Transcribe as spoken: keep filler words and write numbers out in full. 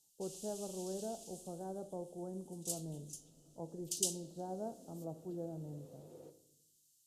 Pot ser barroera ofegada pel coent complement o cristianitzada amb la fulla de menta.